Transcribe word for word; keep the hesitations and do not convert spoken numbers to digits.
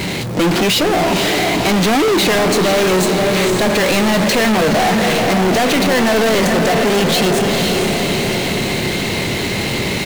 Thank you, Cheryl. And joining Cheryl today is Doctor Anna Terranova. And Doctor Terranova is the Deputy Chief